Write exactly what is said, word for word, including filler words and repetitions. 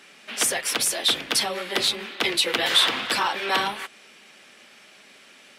Sex obsession, television, intervention, cottonmouth.